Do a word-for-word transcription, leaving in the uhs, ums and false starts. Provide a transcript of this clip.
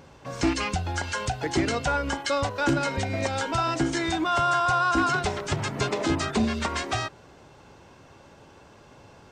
Te quiero tanto cada día más y más.